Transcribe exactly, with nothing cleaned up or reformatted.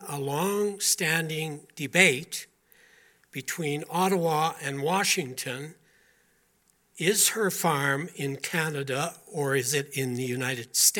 a long-standing debate between Ottawa and Washington. Is her farm in Canada or is it in the United States?